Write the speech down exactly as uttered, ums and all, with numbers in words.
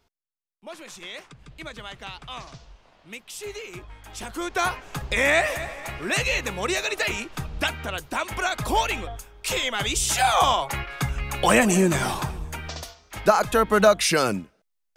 もしもし、今ジャマイカ、うん、ミキシーディー、着歌、えー、レゲエで盛り上がりたい？だったらダンプラーコーリング、決まりっしょ。親に言うなよ。ドクター Production